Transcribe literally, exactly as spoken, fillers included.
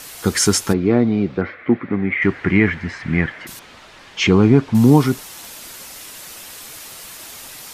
как состоянии, доступном еще прежде смерти. Человек может